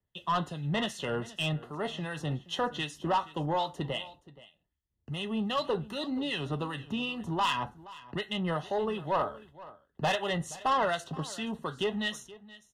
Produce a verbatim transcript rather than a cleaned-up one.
onto ministers and parishioners in churches throughout the world today. May we know the good news of the redeemed life written in your holy word, that it would inspire us to pursue forgiveness